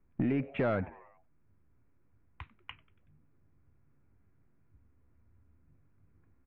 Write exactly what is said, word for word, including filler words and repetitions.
Lake Chad.